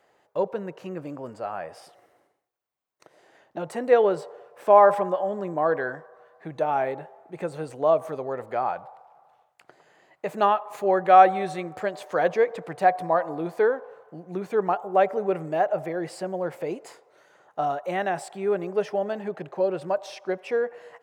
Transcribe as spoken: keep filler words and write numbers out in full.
opened the King of England's eyes. Now, Tyndale was far from the only martyr who died because of his love for the Word of God. If not for God using Prince Frederick to protect Martin Luther, Luther likely would have met a very similar fate. Uh, Anne Askew, an English woman who could quote as much scripture